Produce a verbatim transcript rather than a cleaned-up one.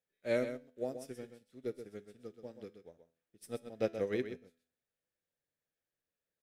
and one seventy-two dot seventeen dot one dot one. It's not mandatory, but